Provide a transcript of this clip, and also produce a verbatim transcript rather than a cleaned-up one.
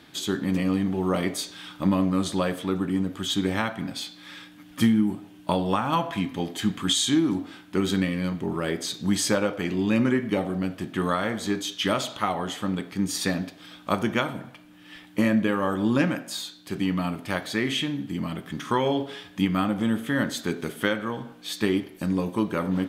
certain inalienable rights, among those life, liberty, and the pursuit of happiness. To allow people to pursue those inalienable rights, we set up a limited government that derives its just powers from the consent of the governed. And there are limits to the amount of taxation, the amount of control, the amount of interference that the federal, state, and local government